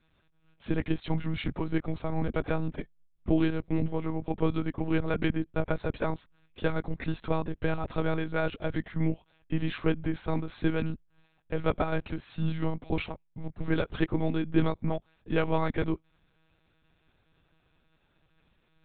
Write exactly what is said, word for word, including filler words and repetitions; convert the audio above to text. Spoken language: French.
C'est la question que je me suis posée concernant les paternités. Pour y répondre, je vous propose de découvrir la B D Papa Sapiens, qui raconte l'histoire des pères à travers les âges avec humour et les chouettes dessins de Sévanie. Elle va paraître le six juin prochain. Vous pouvez la précommander dès maintenant et avoir un cadeau.